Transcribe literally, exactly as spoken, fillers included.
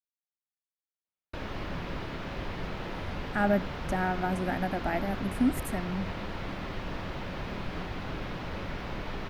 Aber da war sogar einer dabei, der hat mit fünfzehn